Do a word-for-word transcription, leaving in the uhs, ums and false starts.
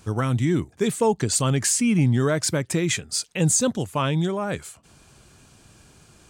around you. They focus on exceeding your expectations and simplifying your life.